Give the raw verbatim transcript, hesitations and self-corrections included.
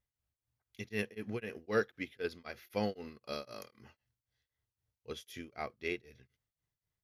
It didn't it wouldn't work because my phone, um, was too outdated.